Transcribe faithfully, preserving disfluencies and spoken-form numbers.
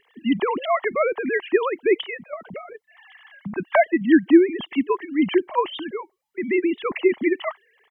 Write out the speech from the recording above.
You don't talk about it, then they feel like they can't talk about it. The fact that you're doing this, people can read your posts and go, maybe it's okay for me to talk.